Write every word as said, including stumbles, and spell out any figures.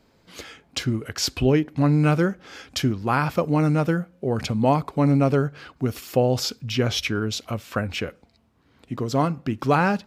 to exploit one another, to laugh at one another, or to mock one another with false gestures of friendship. He goes on, be glad